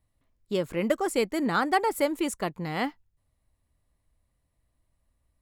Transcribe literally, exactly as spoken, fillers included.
என் ஃப்ரெண்டுக்கும் சேர்த்து நான் தான்டா செம் ஃபீஸ் கட்டுனேன்.